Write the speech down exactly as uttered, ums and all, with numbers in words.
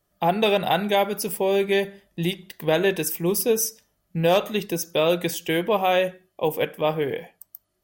Anderen Angabe zufolge liegt Quelle des Flusses nördlich des Berges Stöberhai auf etwa Höhe.